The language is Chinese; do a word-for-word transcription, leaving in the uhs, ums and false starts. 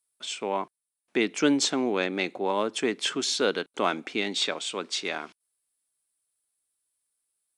说，被尊称为美国最出色的短篇小说家。